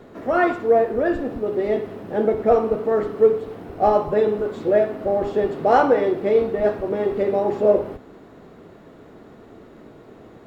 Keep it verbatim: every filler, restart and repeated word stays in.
Christ risen from the dead and become the first fruits of them that slept, for since by man came death, by man came also